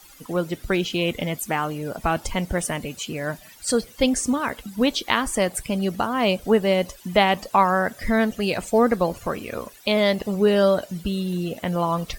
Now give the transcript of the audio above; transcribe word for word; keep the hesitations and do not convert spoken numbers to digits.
will depreciate in its value about ten percent each year. So think smart. Which assets can you buy with it that are currently affordable for you and will be in long